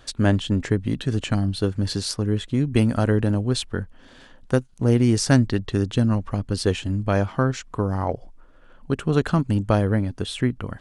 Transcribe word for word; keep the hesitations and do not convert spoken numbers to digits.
mentioned tribute to the charms of Missus Sliderskew being uttered in a whisper. That lady assented to the general proposition by a harsh growl, which was accompanied by a ring at the street door.